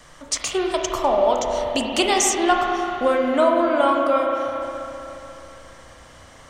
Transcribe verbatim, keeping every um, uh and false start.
The king had called, Beginner's luck were no longer